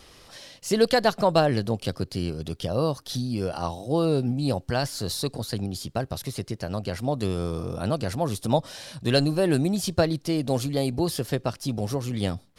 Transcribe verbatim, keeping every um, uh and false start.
C'est le cas d'Arcambal, donc à côté de Cahors, qui a remis en place ce conseil municipal parce que c'était un engagement, de, un engagement justement de la nouvelle municipalité dont Julien Ibaud se fait partie. Bonjour Julien.